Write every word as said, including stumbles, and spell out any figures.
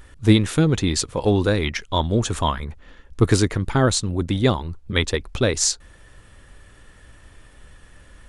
The infirmities of old age are mortifying, because a comparison with the young may take place.